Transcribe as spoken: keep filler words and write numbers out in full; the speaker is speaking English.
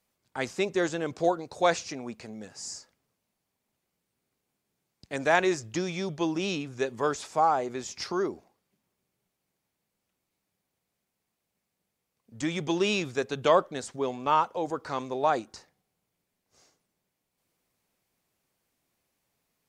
I think there's an important question we can miss. And that is, do you believe that verse five is true? Do you believe that the darkness will not overcome the light?